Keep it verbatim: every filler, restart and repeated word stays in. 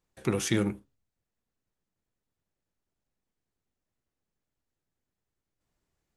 explosión.